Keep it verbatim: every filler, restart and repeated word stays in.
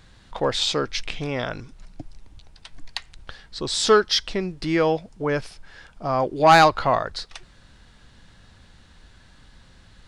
of course, search can. So search can deal with uh, wildcards.